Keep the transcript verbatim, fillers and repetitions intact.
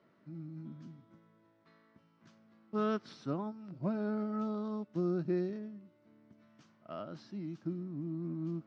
But somewhere up ahead I see cool